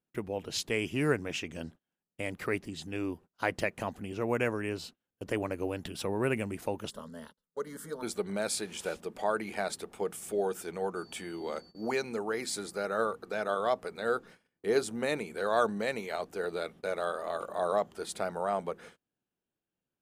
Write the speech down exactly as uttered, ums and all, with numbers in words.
comfortable to stay here in Michigan and create these new high-tech companies or whatever it is that they want to go into. So we're really going to be focused on that. What do you feel is the message that the party has to put forth in order to uh, win the races that are that are up? And there is many. There are many out there that, that are, are, are up this time around. But